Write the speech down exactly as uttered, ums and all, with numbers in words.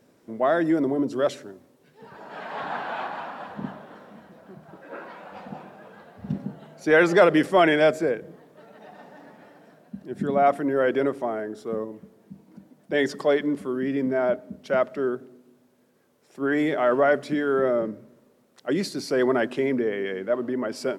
Why are you in the women's restroom? See, I just got to be funny, that's it. If you're laughing, you're identifying. So thanks, Clayton, for reading that chapter three. I arrived here, um, I used to say when I came to A A, that would be my sen-